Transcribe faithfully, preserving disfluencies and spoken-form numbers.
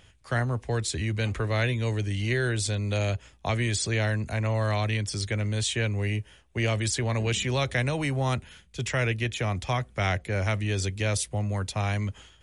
crime reports that you've been providing over the years. And uh, obviously, our, I know our audience is going to miss you, and we, we obviously want to wish you luck. I know we want to try to get you on Talkback, uh, have you as a guest one more time